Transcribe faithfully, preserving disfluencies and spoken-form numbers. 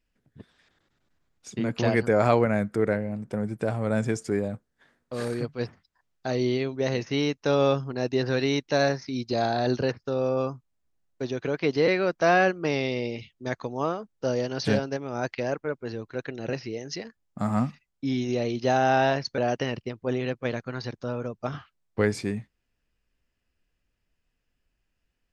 No Sí, es como que te claro, vas a Buenaventura, weón, literalmente te vas a Francia a estudiar. obvio, pues ahí un viajecito, unas diez horitas y ya el resto, pues yo creo que llego, tal, me, me acomodo, todavía no sé Sí. dónde me va a quedar, pero pues yo creo que en una residencia Ajá. y de ahí ya esperar a tener tiempo libre para ir a conocer toda Europa. Pues sí.